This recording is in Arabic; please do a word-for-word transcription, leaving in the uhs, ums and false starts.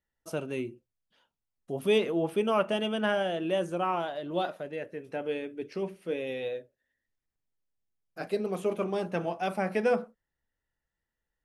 مصر دي. وفي وفي نوع تاني منها اللي هي الزراعة الواقفة ديت، انت ب- بتشوف آه، اكن ماسورة المايه انت موقفها كده،